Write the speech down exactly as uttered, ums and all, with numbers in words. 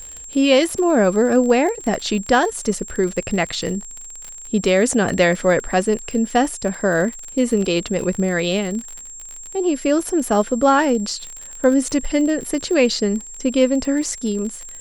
He is, moreover, aware that she does disapprove the connection. He dares not, therefore, at present confess to her his engagement with Marianne, and he feels himself obliged, from his dependent situation, to give into her schemes